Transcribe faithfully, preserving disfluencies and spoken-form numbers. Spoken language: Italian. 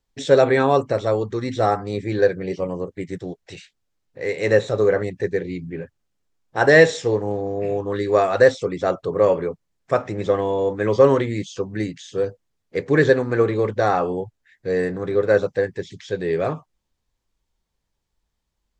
Se la prima volta avevo dodici anni, i filler me li sono sorbiti tutti E- ed è stato veramente terribile. Adesso no- non li guardo, adesso li salto proprio. Infatti mi sono, me lo sono rivisto Blitz, eh, eppure se non me lo ricordavo, eh, non ricordavo esattamente che succedeva.